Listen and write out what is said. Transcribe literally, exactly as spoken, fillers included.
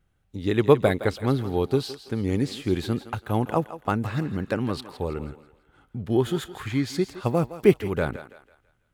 ییٚلہ بہٕ بینکس منٛز ووتس تہٕ میٲنس شُرۍ سنٛد اکاونٹ آو پندہَن منٹن منٛز کھولنہٕ، بہٕ اوسُس خوشی سۭتۍ ہوا پیٚٹھۍ وُڈان۔